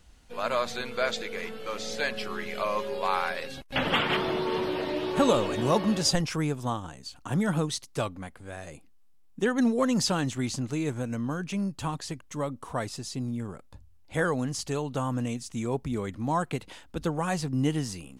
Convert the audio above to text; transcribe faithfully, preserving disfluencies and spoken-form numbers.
Let us investigate the Century of Lies. Hello, and welcome to Century of Lies. I'm your host, Doug McVeigh. There have been warning signs recently of an emerging toxic drug crisis in Europe. Heroin still dominates the opioid market, but the rise of nitazene,